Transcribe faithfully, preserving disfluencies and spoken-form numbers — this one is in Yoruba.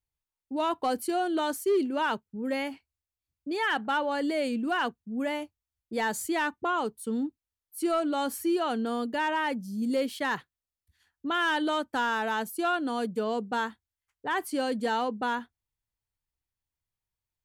Wọ ọkọ̀ tí ó ń lọ sí ìlú Àkúrẹ́. Ní àbáwọlé ìlú Àkúrẹ́, yà sí apá ọ̀tún tí ó lọ sí ọ̀nà gáràjì Iléṣà. Máa lọ tààrà sí ọ̀nà ọjà ọba. Láti ọjà ọba,